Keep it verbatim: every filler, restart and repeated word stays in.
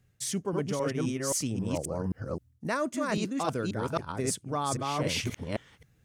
supermajority steamroller. Now to the other guys, Rob Schenck.